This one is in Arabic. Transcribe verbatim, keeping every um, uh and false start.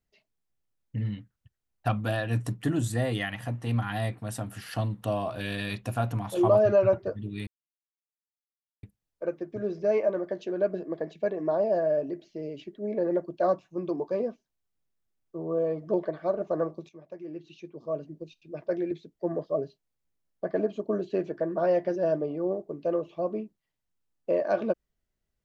مم. طب رتبت له ازاي؟ يعني خدت ايه معاك مثلا في الشنطة؟ اه، اتفقت مع اصحابك والله انا مثلا رتب تعملوا ايه؟ رتبت له ازاي. انا ما كانش بلبس ما كانش فارق معايا لبس شتوي، لان انا كنت قاعد في فندق مكيف والجو كان حر، فانا ما كنتش محتاج للبس الشتوي خالص، ما كنتش محتاج للبس بكم خالص. فكان لبسه كله صيفي. كان معايا كذا مايو، كنت انا واصحابي. آه، اغلب